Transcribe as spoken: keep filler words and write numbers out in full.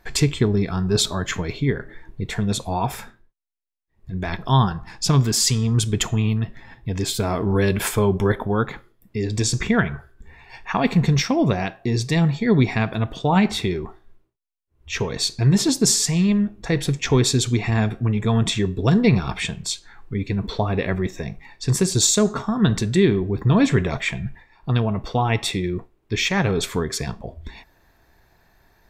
particularly on this archway here. Let me turn this off and back on. Some of the seams between you know, this uh, red faux brickwork is disappearing. How I can control that is down here we have an apply to choice. And this is the same types of choices we have when you go into your blending options, where you can apply to everything. Since this is so common to do with noise reduction, I only want to apply to the shadows, for example.